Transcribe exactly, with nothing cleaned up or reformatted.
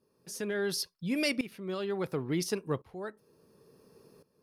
Listeners, you may be familiar with a recent report